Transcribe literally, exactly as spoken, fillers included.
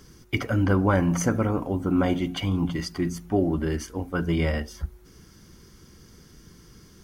It underwent several other major changes to its borders over the years.